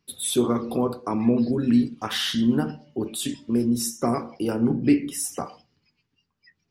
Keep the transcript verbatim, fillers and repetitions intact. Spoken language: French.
se rencontre en Mongolie, en Chine, au Turkménistan et en Ouzbékistan.